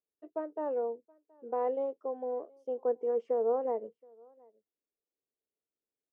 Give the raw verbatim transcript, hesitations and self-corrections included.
El pantalón vale como cincuenta y ocho dólares.